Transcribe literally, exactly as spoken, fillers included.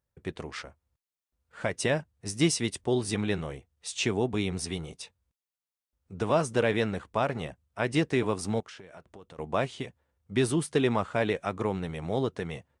Петруша. Хотя, здесь ведь пол земляной, с чего бы им звенеть? Два здоровенных парня, одетые во взмокшие от пота рубахи, без устали махали огромными молотами,